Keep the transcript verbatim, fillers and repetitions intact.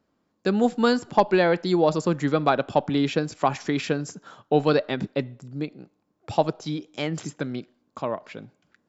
The movement's popularity was also driven by the population's frustrations over the endemic poverty and systemic corruption